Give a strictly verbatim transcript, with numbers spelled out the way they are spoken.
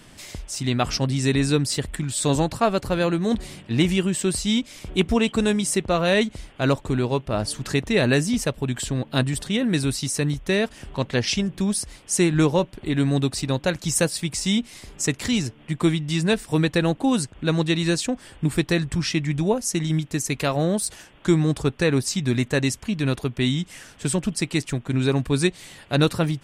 Si les marchandises et les hommes circulent sans entrave à travers le monde, les virus aussi. Et pour l'économie, c'est pareil. Alors que l'Europe a sous-traité à l'Asie sa production industrielle, mais aussi sanitaire, quand la Chine tousse, c'est l'Europe et le monde occidental qui s'asphyxient. Cette crise du covid dix-neuf remet-elle en cause la mondialisation? Nous fait-elle toucher du doigt ses limites et ses carences? Que montre-t-elle aussi de l'état d'esprit de notre pays? Ce sont toutes ces questions que nous allons poser à notre invité.